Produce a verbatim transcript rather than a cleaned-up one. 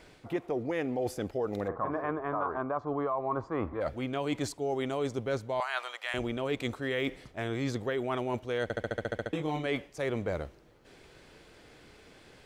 get the win most important when it comes and, to and, and, and that's what we all want to see. Yeah. We know he can score. We know he's the best ball handler in the game. We know he can create, and he's a great one-on-one player. You're going to make Tatum better.